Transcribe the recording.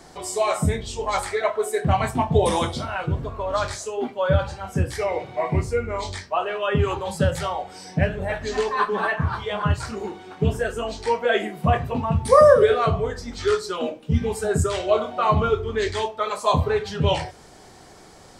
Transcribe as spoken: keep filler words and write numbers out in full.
Só acende churrasqueira, pois você tá mais pra corote. Ah, eu não tô corote, sou o coiote na sessão. Mas você não. Valeu aí, ô Dom Cezão. É do rap louco, do rap que é mais true. Dom Cezão, coube aí, vai tomar. Pelo amor de Deus, João. Que Dom Cezão, olha o tamanho do negão que tá na sua frente, irmão.